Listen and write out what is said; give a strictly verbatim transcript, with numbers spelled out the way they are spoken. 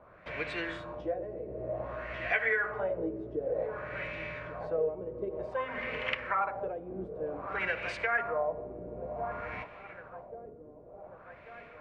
which is Jet A. Every airplane leaks Jet A. So I'm going to take the same product that I used to clean up the SkyDraw.